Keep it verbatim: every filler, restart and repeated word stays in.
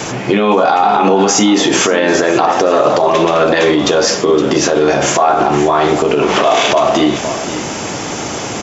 you know, I'm overseas with friends, and after a tournament, then we just go decide to have fun, unwind, go to the club, party.